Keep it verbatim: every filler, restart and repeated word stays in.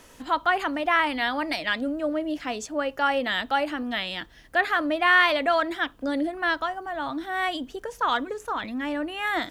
พอก้อยทำไม่ได้นะวันไหนร้านยุ่งๆไม่มีใครช่วยก้อยนะก้อยทำไงอ่ะก็ทำไม่ได้แล้วโดนหักเงินขึ้นมาก้อยก็มาร้องไห้อีกพี่ก็สอนไม่รู้สอนยังไงแล้วเนี่ย